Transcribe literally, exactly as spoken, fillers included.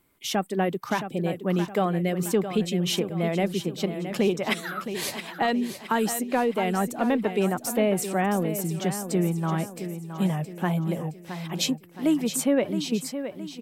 shoved a load of crap in it when he'd gone, and there was still pigeon shit in there and everything. She hadn't even cleared it out. um, I used to go there, and I'd, I remember being upstairs for hours and just doing like, you know, playing little. And she'd leave you to it, and she'd